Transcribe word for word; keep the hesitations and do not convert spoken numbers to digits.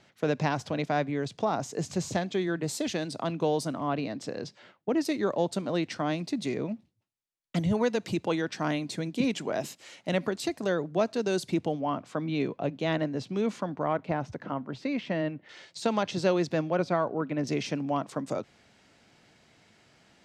for the past twenty-five years plus is to center your decisions on goals and audiences. What is it you're ultimately trying to do? And who are the people you're trying to engage with? And in particular, what do those people want from you? Again, in this move from broadcast to conversation, so much has always been, what does our organization want from folks?